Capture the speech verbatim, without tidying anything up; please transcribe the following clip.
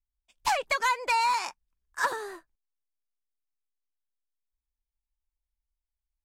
달떡 안 돼! 아.